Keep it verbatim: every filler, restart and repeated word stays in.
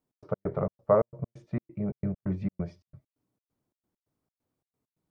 транспарентности и инклюзивности.